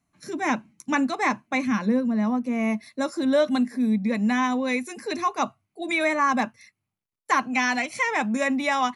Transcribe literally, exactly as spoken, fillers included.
คือแบบ มันก็แบบไปหาฤกษ์มาแล้วอะแก แล้วคือฤกษ์มันคือเดือนหน้าเว้ย ซึ่งคือเท่ากับกูมีเวลาแบบจัดงานอะแค่แบบเดือนเดียวอะ